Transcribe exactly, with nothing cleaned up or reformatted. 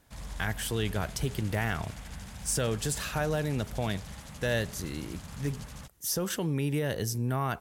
actually got taken down. So just highlighting the point that the social media is not